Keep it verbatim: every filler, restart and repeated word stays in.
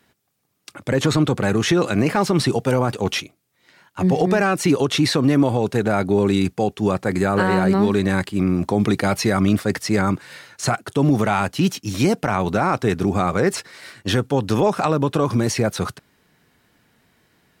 Prečo som to prerušil? Nechal som si operovať oči. A po mm-hmm. operácii očí som nemohol teda kvôli potu a tak ďalej, Áno. aj kvôli nejakým komplikáciám, infekciám sa k tomu vrátiť. Je pravda, a to je druhá vec, že po dvoch alebo troch mesiacoch